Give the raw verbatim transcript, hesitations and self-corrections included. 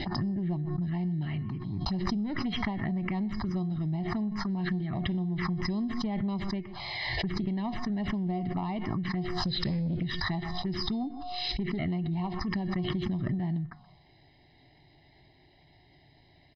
Anbesonderen Rhein-Main-Gebiet. Du hast die Möglichkeit, eine ganz besondere Messung zu machen, die autonome Funktionsdiagnostik. Das ist die genaueste Messung weltweit, um festzustellen, wie gestresst bist du, wie viel Energie hast du tatsächlich noch in deinem